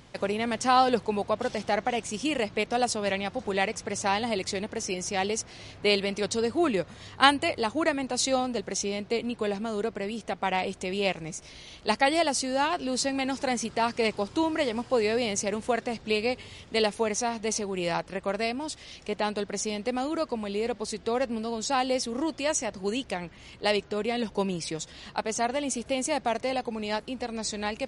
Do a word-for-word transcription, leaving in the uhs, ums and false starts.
Corina Machado los convocó a protestar para exigir respeto a la soberanía popular expresada en las elecciones presidenciales del veintiocho de julio, ante la juramentación del presidente Nicolás Maduro prevista para este viernes. Las calles de la ciudad lucen menos transitadas que de costumbre y hemos podido evidenciar un fuerte despliegue de las fuerzas de seguridad. Recordemos que tanto el presidente Maduro como el líder opositor Edmundo González Urrutia se adjudican la victoria en los comicios, a pesar de la insistencia de parte de la comunidad internacional que